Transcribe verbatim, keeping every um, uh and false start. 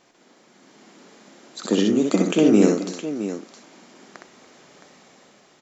скажи мне комплимент